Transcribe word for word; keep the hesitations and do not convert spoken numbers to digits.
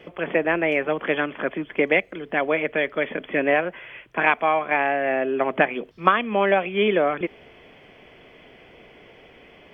précédent dans les autres régions administratives du Québec. L'Outaouais est un cas exceptionnel par rapport à l'Ontario. Même Mont-Laurier, là, les